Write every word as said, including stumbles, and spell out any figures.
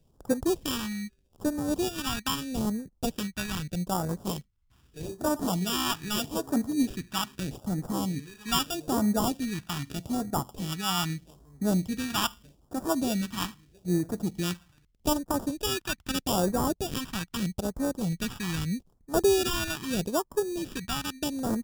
คุณผู้ฟังคุณรู้เรื่องอะไรบ้างนั้นไปฟังตัวอย่างกันก่อนเลยค่ะเราถามว่าแล้วถ้าคนที่มีสิทธิ์รับเอชคนท่านแล้วต้องการย้ายไปอยู่ต่างประเทศแบบถาวรเงินที่ได้รับจะเท่าเดิมไหมคะหรือจะถูกลดการตัดสินใจจัดกระเป๋าย้ายไปอาศัยต่างประเทศหลังเกษียณมาดูรายละเอียดว่าคุณมีสิทธิ์ได้รับบำนาญ